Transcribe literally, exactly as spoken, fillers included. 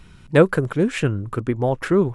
No conclusion could be more true.